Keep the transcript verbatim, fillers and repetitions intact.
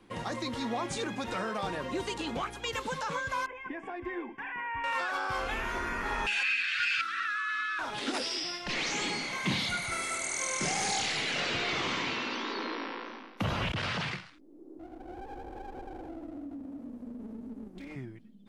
I think he wants you to put the hurt on him. You think he wants me to put the hurt on him? Yes, I do. Dude.